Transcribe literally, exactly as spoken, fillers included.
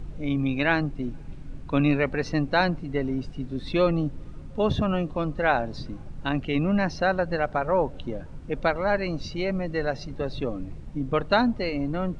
e i migranti con i rappresentanti delle istituzioni possono incontrarsi anche in una sala della parrocchia e parlare insieme della situazione. L'importante è non